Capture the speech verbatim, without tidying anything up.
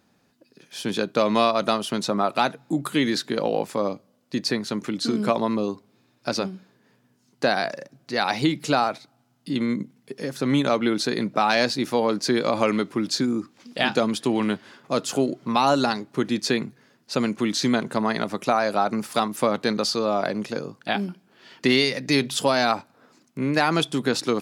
synes jeg, dommer og domsmænd, som er ret ukritiske over for de ting, som politiet mm. kommer med. Altså, mm. der, der er helt klart, i, efter min oplevelse, en bias i forhold til at holde med politiet ja. i domstolene, og tro meget langt på de ting, som en politimand kommer ind og forklarer i retten, frem for den, der sidder og anklaget. Ja. Mm. Det, det tror jeg nærmest, du kan slå